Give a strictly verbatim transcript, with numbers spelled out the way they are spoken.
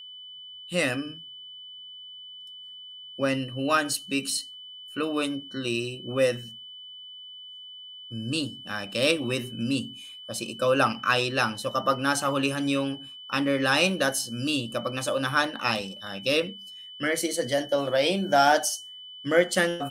him when Juan speaks fluently with me. Okay? With me. Kasi ikaw lang, I lang. So kapag nasa hulihan yung underline, that's me. Kapag nasa unahan, I. Okay? Mercy is a gentle rain. That's merchant